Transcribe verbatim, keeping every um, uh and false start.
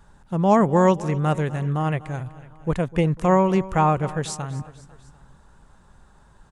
A more worldly mother than Monica would have been thoroughly proud of her son.